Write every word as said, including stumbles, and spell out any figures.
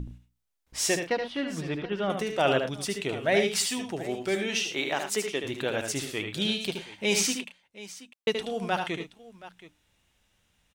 Cette capsule vous est présentée par la boutique Maixu pour vos peluches et articles décoratifs geeks, ainsi que Rétro Marque